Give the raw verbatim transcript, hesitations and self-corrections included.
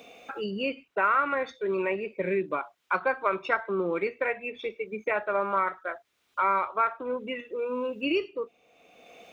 и есть самое, что ни на есть рыба. А как вам Чак Норрис, родившийся десятого марта? А вас не, убеж... не удивит тут